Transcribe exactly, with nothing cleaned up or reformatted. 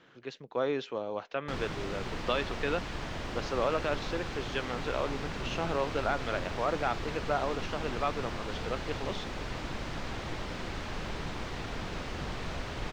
الجسم كويس و- واهتم بال- بالدايت وكده. بس بقول لك اشترك في الجيم، انزل اول يومين في الشهر وافضل قاعد مريح، وارجع افتكر بقى اول الشهر اللي بعده لما الاشتراك يخلص.